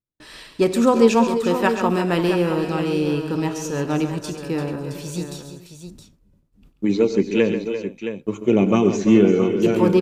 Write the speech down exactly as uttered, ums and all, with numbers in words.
Il y a toujours des gens qui préfèrent quand même aller euh, dans les commerces, dans les boutiques euh, physiques. Oui, ça c'est clair, ça c'est clair. Sauf que là-bas aussi, euh, il y a pour des